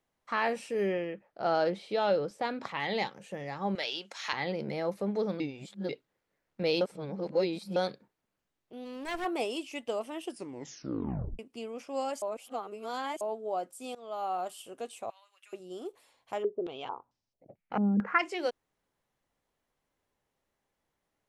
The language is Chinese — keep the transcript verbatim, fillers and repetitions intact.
它是呃需要有三盘两胜，然后每一盘里面又分不同的语序，每一分和国语分。嗯，那它每一局得分是怎么说？比如说我爽我进了十个球我就赢，还是怎么样？嗯，它这个